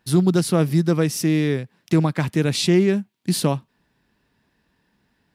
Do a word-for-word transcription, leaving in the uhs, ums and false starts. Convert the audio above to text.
O resumo da sua vida vai ser ter uma carteira cheia e só.